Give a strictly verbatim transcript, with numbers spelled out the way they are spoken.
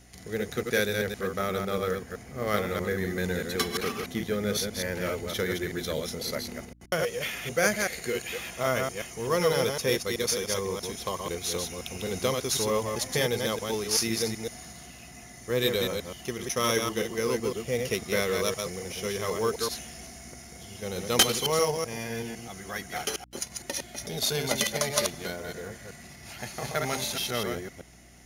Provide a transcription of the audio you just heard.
We're going to cook that in there for about another, oh, I don't know, maybe a minute or two. We'll keep doing this, and uh, we'll show you the results in a second. All right, yeah, you're back? Good. All right, yeah. We're running out of tape. I guess I got a little too talkative, so I'm going to dump this oil. This pan is now fully seasoned. Ready to give it a try. We've got, we got a little bit of pancake batter left. I'm going to show you how it works. I'm going to dump this oil, and I'll be right back. I'm going to save my pancake batter. I don't have much to show you.